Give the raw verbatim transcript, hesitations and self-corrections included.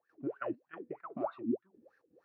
piace di più.